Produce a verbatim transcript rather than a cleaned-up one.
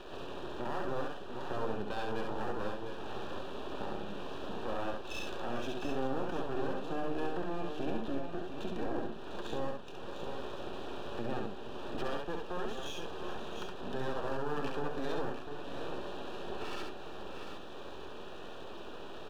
hard work, fell in the bad way of hard work, um, but I was just doing work over there, and everything seemed to be pretty good. So, again, dry fit first, they are already going to the other.